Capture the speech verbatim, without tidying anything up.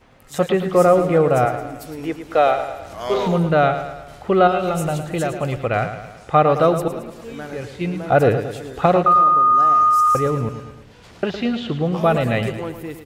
छत्तीसगढ़आव गेवरा, दिपका, कुसमुंडा खुला लांदां खैला खनिफोरा भारतआव देरसिन आरो भारतआव देरसिन सुबुं बानायनाय